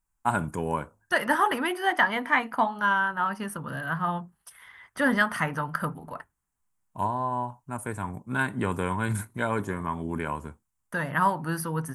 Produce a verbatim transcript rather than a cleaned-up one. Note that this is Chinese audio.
它很多哎。对，然后里面就在讲一些太空啊，然后一些什么的，然后就很像台中科博馆。哦，那非常，那有的人会应该会觉得蛮无聊的。对，然后我不是说我只